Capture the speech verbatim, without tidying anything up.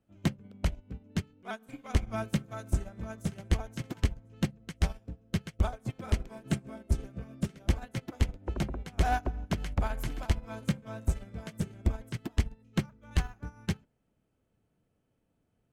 Party, party, party, party, party, party. Party, party, party, party, party, party. Party, party, party, party, party.